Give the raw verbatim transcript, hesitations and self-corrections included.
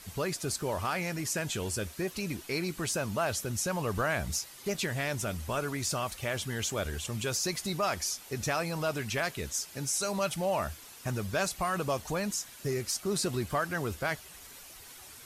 a place to score high-end essentials at fifty to eighty percent less than similar brands. Get your hands on buttery soft cashmere sweaters from just sixty bucks, Italian leather jackets, and so much more. And the best part about Quince, they exclusively partner with fact.